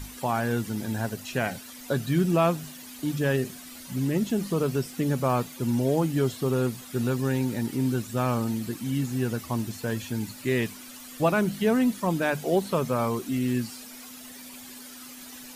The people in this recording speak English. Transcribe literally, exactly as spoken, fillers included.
fires and, and have a chat. I do love, E J, you mentioned sort of this thing about the more you're sort of delivering and in the zone, the easier the conversations get. What I'm hearing from that also, though, is